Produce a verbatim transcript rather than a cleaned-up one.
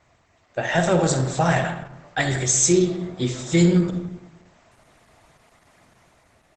The heifer was on fire, and you could see a thin